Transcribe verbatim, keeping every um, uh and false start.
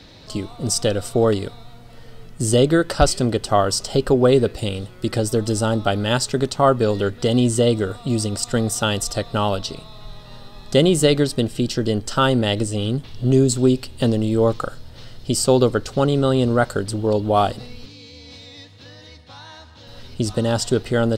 you instead of for you. Zager custom guitars take away the pain because they're designed by master guitar builder Denny Zager using string science technology. Denny Zager's been featured in Time magazine, Newsweek, and The New Yorker. He's sold over twenty million records worldwide. He's been asked to appear on the